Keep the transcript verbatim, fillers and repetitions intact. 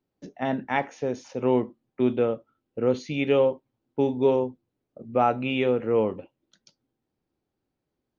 An access road to the Rosario Pugo Baguio Road.